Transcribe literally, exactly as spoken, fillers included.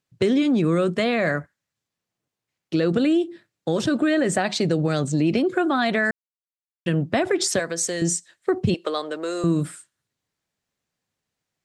billion euro there. Globally, Autogrill is actually the world's leading provider in beverage services for people on the move.